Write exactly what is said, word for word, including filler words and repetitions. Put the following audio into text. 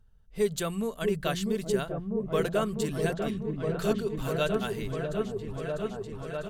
हे जम्मू आणि काश्मीरच्या बडगाम जिल्ह्यातील खग भागात आहे.